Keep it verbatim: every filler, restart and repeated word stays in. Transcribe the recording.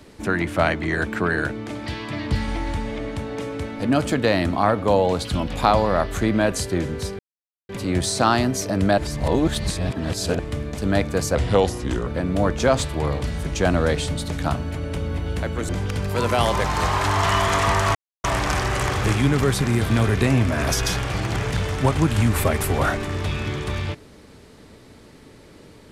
thirty-five year career. At Notre Dame, our goal is to empower our pre-med students to use science and medicine to make this a healthier and more just world for generations to come. I present for the valedictorian. The University of Notre Dame asks, what would you fight for?